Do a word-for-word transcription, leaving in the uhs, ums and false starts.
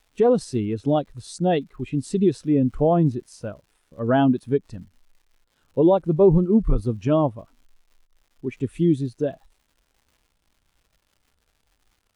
Jealousy is like the snake which insidiously entwines itself around its victim, or like the Bohun Upas of Java, which diffuses death.